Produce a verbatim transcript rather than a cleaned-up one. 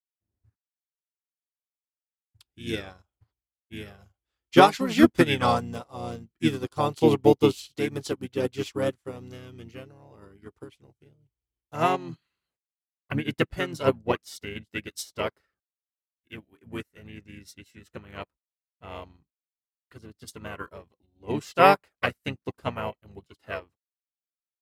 Yeah. Yeah. Josh, what is your opinion on on either the consoles or both those statements that we I just read from them in general, or your personal feeling? Um, I mean, it depends on what stage they get stuck with any of these issues coming up. Um, because if it's just a matter of low stock, I think they'll come out and we'll just have